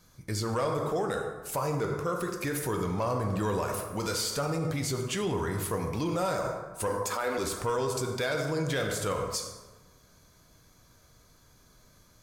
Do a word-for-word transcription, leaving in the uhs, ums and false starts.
is around the corner. Find the perfect gift for the mom in your life with a stunning piece of jewelry from Blue Nile. From timeless pearls to dazzling gemstones,